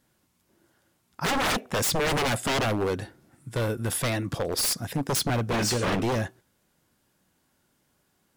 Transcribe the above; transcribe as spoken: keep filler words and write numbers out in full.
I like this more than I thought I would, the the fan pulse. I think this might have been That's a good fun. idea.